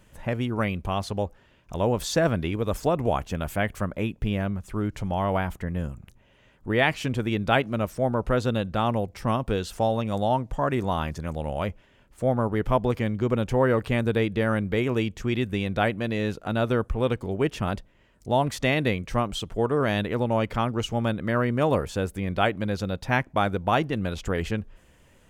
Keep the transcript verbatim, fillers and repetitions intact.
Heavy rain possible. A low of seventy with a flood watch in effect from eight p.m. through tomorrow afternoon. Reaction to the indictment of former President Donald Trump is falling along party lines in Illinois. Former Republican gubernatorial candidate Darren Bailey tweeted the indictment is another political witch hunt. Long-standing Trump supporter and Illinois Congresswoman Mary Miller says the indictment is an attack by the Biden administration.